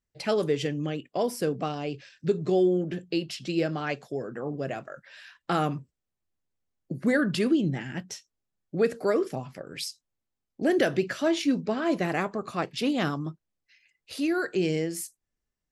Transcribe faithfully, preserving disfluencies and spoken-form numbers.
television might also buy the gold H D M I cord or whatever. Um, we're doing that with growth offers. Linda, because you buy that apricot jam, here is